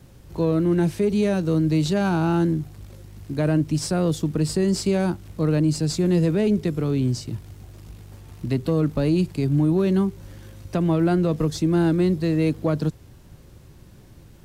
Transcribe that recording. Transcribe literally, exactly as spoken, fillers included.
con una feria donde ya han garantizado su presencia organizaciones de veinte provincias de todo el país, que es muy bueno. Estamos hablando aproximadamente de cuatrocientos